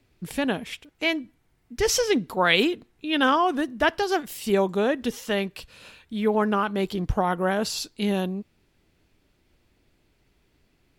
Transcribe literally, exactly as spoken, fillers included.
finished. And this isn't great. You know, that, that doesn't feel good to think you're not making progress in